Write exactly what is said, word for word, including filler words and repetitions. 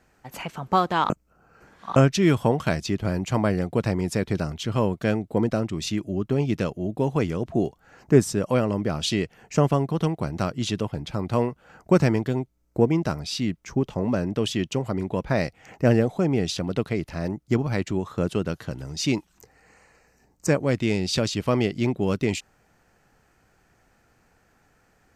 采访报道。而至于鸿海集团创办人郭台铭在退党之后跟国民党主席吴敦义的吴郭会有谱，对此欧阳龙表示，双方沟通管道一直都很畅通，郭台铭跟国民党系出同门，都是中华民国派，两人会面什么都可以谈，也不排除合作的可能性。在外电消息方面，英国电讯